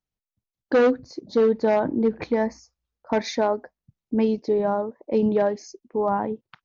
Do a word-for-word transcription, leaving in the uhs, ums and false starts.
Gowt, jiwdo, niwclews, corsiog, meudwyol, einioes, bwâu.